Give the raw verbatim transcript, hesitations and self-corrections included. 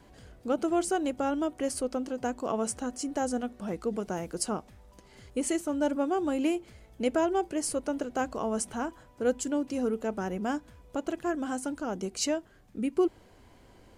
गत वर्ष नेपालमा प्रेस स्वतन्त्रताको अवस्था चिन्ताजनक भएको बताएको छ। यसै सन्दर्भमा मैले नेपालमा प्रेस स्वतन्त्रताको अवस्था र चुनौतीहरूका बारेमा पत्रकार महासंघका अध्यक्ष विपुल